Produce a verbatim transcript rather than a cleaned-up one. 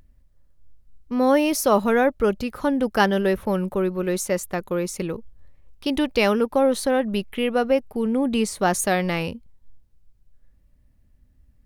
মই এই চহৰৰ প্ৰতিখন দোকানলৈ ফোন কৰিবলৈ চেষ্টা কৰিছিলো কিন্তু তেওঁলোকৰ ওচৰত বিক্ৰীৰ বাবে কোনো ডিছৱাশ্বাৰ নাই।